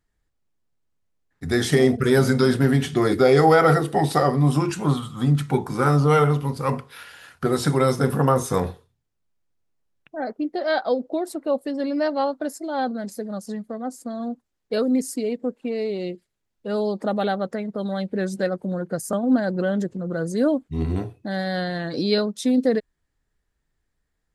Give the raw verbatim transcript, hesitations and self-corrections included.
E deixei a empresa em dois mil e vinte e dois. Daí eu era responsável, nos últimos vinte e poucos anos, eu era responsável pela segurança da informação. É, que inte- é, o curso que eu fiz, ele levava para esse lado, né, de segurança de informação. Eu iniciei porque eu trabalhava até então numa empresa de telecomunicação, né, grande aqui no Brasil, Uhum. é, e eu tinha interesse